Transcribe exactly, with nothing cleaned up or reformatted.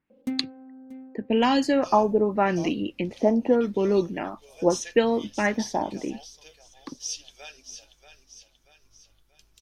The Palazzo Aldrovandi in central Bologna was built by the family.